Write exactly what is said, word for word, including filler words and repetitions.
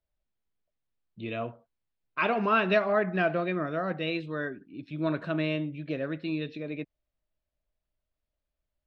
You know, I don't mind. There are now. Don't get me wrong. There are days where if you want to come in, you get everything that you got to get.